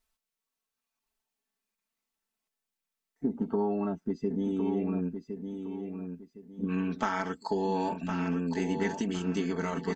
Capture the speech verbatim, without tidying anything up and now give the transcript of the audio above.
Sì, tipo una specie di, una specie di mm, parco, mm, dei divertimenti che però al